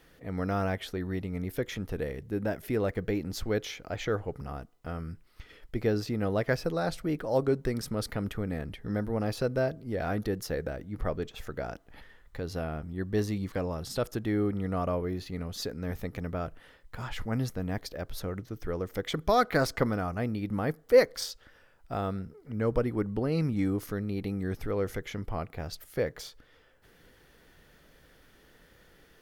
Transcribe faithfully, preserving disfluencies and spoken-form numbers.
and we're not actually reading any fiction today. Did that feel like a bait and switch? I sure hope not. Um, because, you know, like I said last week, all good things must come to an end. Remember when I said that? Yeah, I did say that. You probably just forgot. Because um, you're busy, you've got a lot of stuff to do, and you're not always, you know, sitting there thinking about, gosh, when is the next episode of the Thriller Fiction Podcast coming out? I need my fix. Um, nobody would blame you for needing your Thriller Fiction Podcast fix.